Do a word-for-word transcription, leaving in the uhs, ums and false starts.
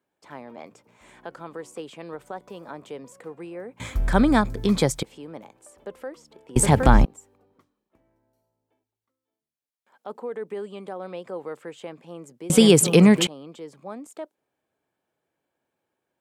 Retirement. A conversation reflecting on Jim's career coming up in just a few minutes. But first, these but headlines. First, a quarter billion dollar makeover for Champaign's busiest interchange is one step